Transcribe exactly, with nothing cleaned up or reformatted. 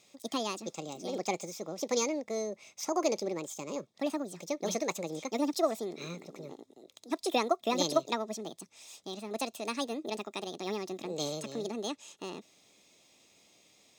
이탈리아죠. 이탈리아죠. 예. 모차르트도 쓰고 심포니아는 그 서곡의 느낌으로 많이 쓰잖아요. 본래 서곡이죠. 그죠? 네. 여기서도 마찬가지입니까? 여기서 협주곡으로 쓰이는. 아 그렇군요. 협주 교향곡, 교향 협주곡이라고 보시면 되겠죠. 예, 그래서 모차르트나 하이든 이런 작곡가들에게도 영향을 준 그런 네네. 작품이기도 한데요. 예.